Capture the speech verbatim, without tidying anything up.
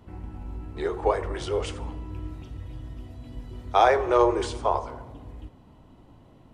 You're quite resourceful. I am known as Father.